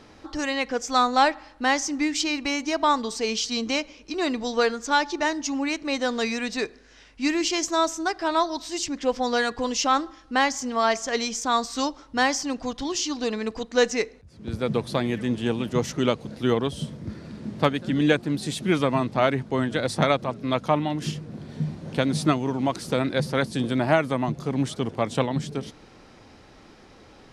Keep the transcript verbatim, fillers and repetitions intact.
Törene katılanlar Mersin Büyükşehir Belediye Bandosu eşliğinde İnönü Bulvarı'nı takiben Cumhuriyet Meydanı'na yürüdü. Yürüyüş esnasında Kanal otuz üç mikrofonlarına konuşan Mersin Valisi Ali İhsan Su, Mersin'in Kurtuluş Yıldönümü'nü kutladı. Biz de doksan yedinci yılı coşkuyla kutluyoruz. Tabii ki milletimiz hiçbir zaman tarih boyunca esaret altında kalmamış. Kendisine vurulmak istenen esaret zincirini her zaman kırmıştır, parçalamıştır.